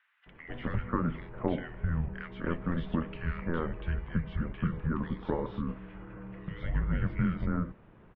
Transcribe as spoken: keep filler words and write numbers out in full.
We try to help you answer any questions we can to keep you keep you out of the process. Using your business